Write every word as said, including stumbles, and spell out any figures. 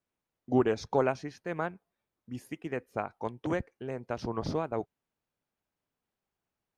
Gure eskola sisteman bizikidetza kontuek lehentasun osoa daukate.